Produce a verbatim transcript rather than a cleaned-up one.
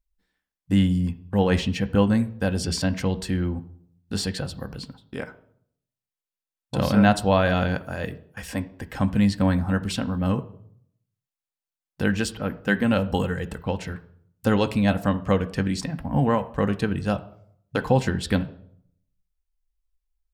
the relationship building that is essential to the success of our business. Yeah. Well so, said. And that's why I, I, I think the company's going one hundred percent remote. They're just, uh, they're going to obliterate their culture. They're looking at it from a productivity standpoint. Oh, well, productivity's up. Their culture is going to